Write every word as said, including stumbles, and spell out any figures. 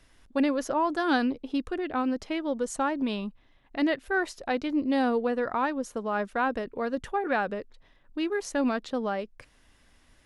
When it was all done, he put it on the table beside me, and at first I didn't know whether I was the live rabbit or the toy rabbit. We were so much alike.